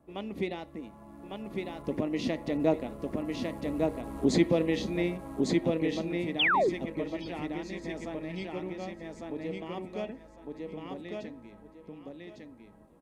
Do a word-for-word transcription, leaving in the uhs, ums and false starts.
मन फिराते मन फिरा तो परमेश्वर चंगा कर तो परमेश्वर चंगा कर उसी परमेश्वर ने उसी परमेश्वर ने फिराने से कि परमेश्वर फिराने से ऐसा नहीं करूंगा, मुझे माफ कर, मुझे माफ कर, तुम भले चंगे।